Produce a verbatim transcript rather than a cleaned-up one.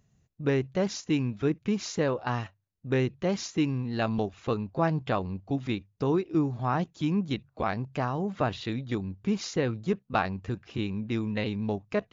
B-testing với Pixel A. B-testing là một phần quan trọng của việc tối ưu hóa chiến dịch quảng cáo và sử dụng Pixel giúp bạn thực hiện điều này một cách